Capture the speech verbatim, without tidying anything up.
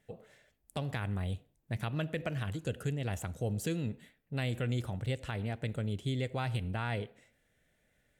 ต้องการไหมนะครับมันเป็นปัญหาที่เกิดขึ้นในหลายสังคมซึ่งในกรณีของประเทศไทยเนี่ยเป็นกรณีที่เรียกว่าเห็นได้